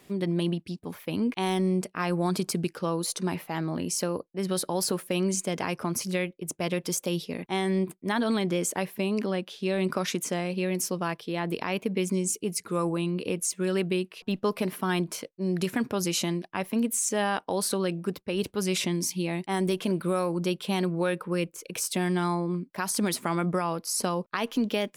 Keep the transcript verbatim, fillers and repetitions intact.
than maybe people think. And I wanted to be close to my family. So this was also things that I considered it's better to stay here. And not only this, I think like here in Košice, here in Slovakia, the I T business, it's growing. It's really big. People can find different positions. I think it's uh, also like good paid positions here, and they can grow. They can work with external customers from abroad. So I can get